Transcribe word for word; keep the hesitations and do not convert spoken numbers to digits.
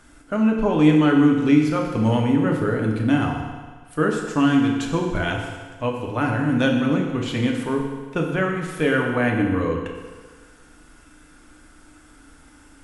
From Napoleon, my route leads up the Maumee River and canal, first trying the towpath of the latter and then relinquishing it for the very fair wagon road.